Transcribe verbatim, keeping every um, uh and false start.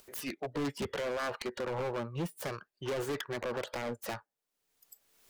ці убиті прилавки торговим місцем, язик не повертається.